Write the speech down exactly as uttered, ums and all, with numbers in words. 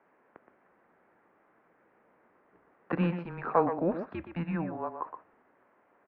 Третий Михалковский переулок.